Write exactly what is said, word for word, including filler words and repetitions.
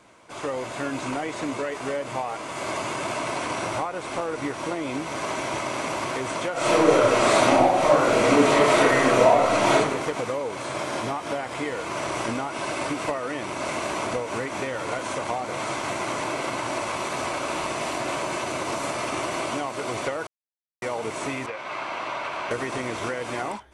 Throw turns nice and bright red hot. The hottest part of your flame is just so the small part of the tips are in the bottom. The tip of those, not back here, and not too far in. About right there. That's the hottest. Now, if it was dark, you'll be able to see that everything is red now.